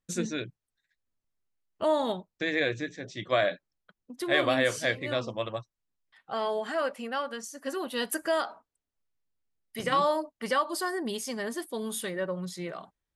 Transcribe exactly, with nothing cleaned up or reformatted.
是是，哦，对这个这这奇怪了，还有吗？还就莫名有还有听到什其妙。么的吗？呃，我还有听到的是，可是我觉得这个比嗯哼，较比较不算是迷信，可能是风水的东西了。